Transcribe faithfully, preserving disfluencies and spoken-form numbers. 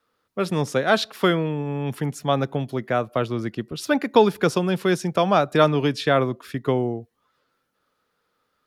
Mas não sei, acho que foi um fim de semana complicado para as duas equipas. Se bem que a qualificação nem foi assim tão má, tirando o Ricciardo que ficou